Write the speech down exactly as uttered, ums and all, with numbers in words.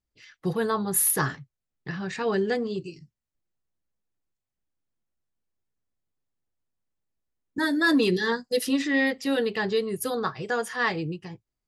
不会那么散，然后稍微嫩一点。那那你呢？你平时就你感觉你做哪一道菜，你感